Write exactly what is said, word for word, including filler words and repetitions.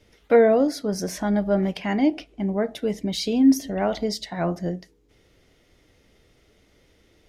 Burroughs was the son of a mechanic and worked with machines throughout his childhood.